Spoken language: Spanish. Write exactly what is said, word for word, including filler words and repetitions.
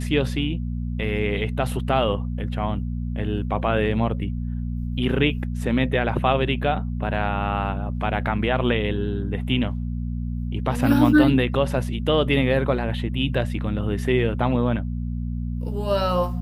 sí o sí eh, está asustado el chabón, el papá de Morty. Y Rick se mete a la fábrica para, para cambiarle el destino. Y pasan un montón de cosas y todo tiene que ver con las galletitas y con los deseos. Está muy bueno. Wow.